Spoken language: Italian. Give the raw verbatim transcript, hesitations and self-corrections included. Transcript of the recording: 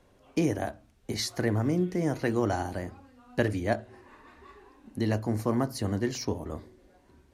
Era estremamente irregolare per via della conformazione del suolo.